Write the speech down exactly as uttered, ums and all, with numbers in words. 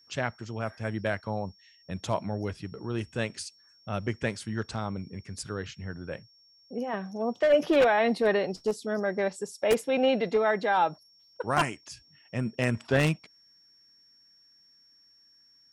chapters, we'll have to have you back on and talk more with you. But really, thanks, uh, big thanks for your time and, and consideration here today. Yeah, well, thank you. I enjoyed it. And just remember, give us the space we need to do our job. Right. And and thank